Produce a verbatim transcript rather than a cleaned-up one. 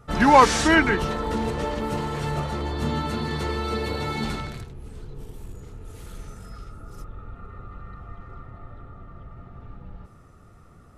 You are finished!